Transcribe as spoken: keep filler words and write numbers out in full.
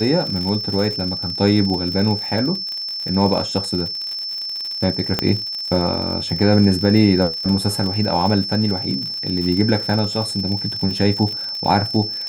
من والتر وايت لما كان طيب وغلبان وفي حاله، ان هو بقى الشخص ده. فاهم الفكره في ايه؟ فعشان كده بالنسبه لي ده المسلسل الوحيد او العمل الفني الوحيد اللي بيجيب لك فعلا شخص انت ممكن تكون شايفه وعارفه،